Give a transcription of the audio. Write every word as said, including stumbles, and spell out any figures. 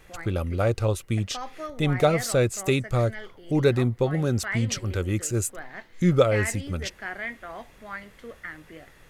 Ich will am Lighthouse Beach, dem Gulfside State Park oder dem Bowman's Beach unterwegs ist, überall sieht man